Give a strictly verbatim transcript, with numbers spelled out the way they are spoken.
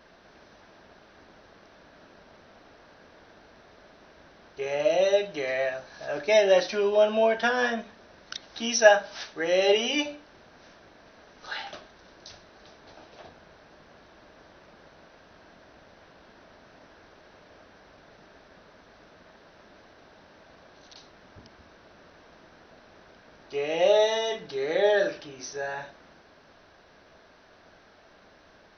Good girl. Okay, let's do it one more time. Kisa, ready? Good girl, Kisa.